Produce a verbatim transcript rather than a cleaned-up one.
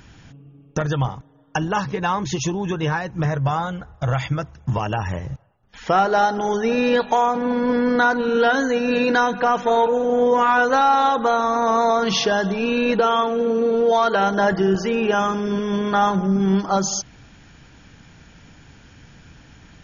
तर्जमा, अल्लाह के नाम से शुरू जो निहायत मेहरबान रहमत वाला है। फलनुज़ीक़न्न अल्लज़ीना कफ़रू अज़ाबन शदीदन वलनजज़ियन्नहुम